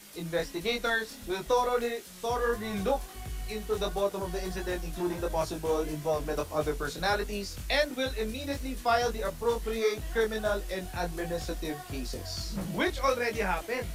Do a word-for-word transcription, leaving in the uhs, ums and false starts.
Investigators will thoroughly, thoroughly look into the bottom of the incident, including the possible involvement of other personalities, and will immediately file the appropriate criminal and administrative cases. Which already happened.